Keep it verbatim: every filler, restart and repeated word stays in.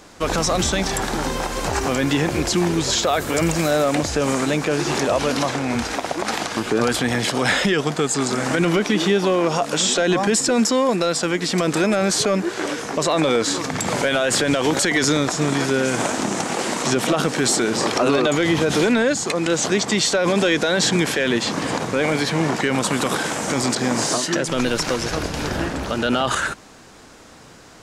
War krass anstrengend, weil wenn die hinten zu stark bremsen, da muss der Lenker richtig viel Arbeit machen. Und okay. Aber jetzt bin ich ja nicht froh, hier runter zu sein. Wenn du wirklich hier so steile Piste und so und da ist da wirklich jemand drin, dann ist schon was anderes. Wenn, als wenn da Rucksäcke sind und es nur diese, diese flache Piste ist. Also, also wenn da wirklich wer drin ist und das richtig steil runter geht, dann ist es schon gefährlich. Da denkt man sich, okay, muss mich doch konzentrieren. Erstmal Mittagspause und danach